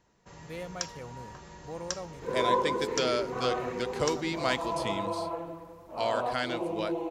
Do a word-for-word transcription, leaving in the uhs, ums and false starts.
And I think that the, the, the Kobe Michael teams are kind of what